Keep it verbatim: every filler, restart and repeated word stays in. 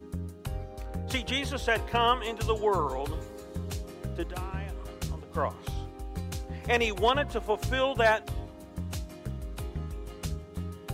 See, Jesus had come into the world to die on the cross. And he wanted to fulfill that